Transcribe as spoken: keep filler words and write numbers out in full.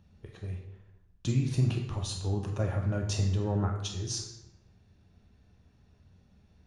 quickly. Do you think it possible that they have no Tinder or Matches?